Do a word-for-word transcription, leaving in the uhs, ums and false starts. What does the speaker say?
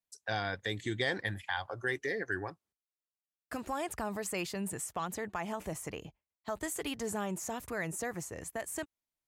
Uh, thank you again, and have a great day, everyone. Compliance Conversations is sponsored by Healthicity. Healthicity designs software and services that simply